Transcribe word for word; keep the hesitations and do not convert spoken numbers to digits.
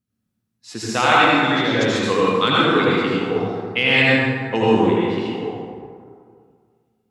Society prejudges both underweight people and overweight people.